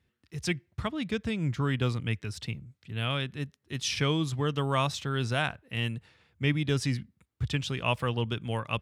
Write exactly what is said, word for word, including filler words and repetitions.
it's a probably a good thing Drury doesn't make this team. You know, it it it shows where the roster is at, and maybe does he potentially offer a little bit more